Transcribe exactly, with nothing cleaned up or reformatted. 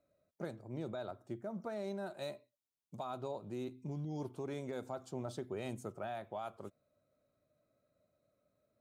prendo il mio bel Active Campaign e vado di nurturing, faccio una sequenza tre, quattro